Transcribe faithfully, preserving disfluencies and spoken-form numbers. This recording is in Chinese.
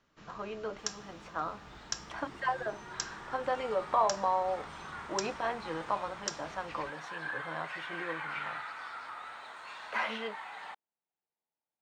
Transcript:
然后运动天赋很强。他们家的，他们家那个豹猫，我一般觉得豹猫都会比较像狗的性格，可能要出去遛什么的。但是